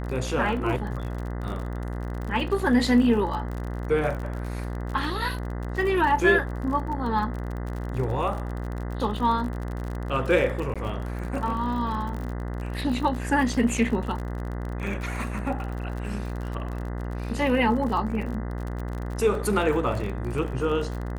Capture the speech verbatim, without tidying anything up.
对，是啊，哪一部分？嗯，哪一部分的身体乳啊？对啊。啊？身体乳还分很多部分吗？有啊。手霜。啊，对，护手霜。哦，手霜不算身体乳吧？好。这有点误导性。这这哪里误导性？你说你说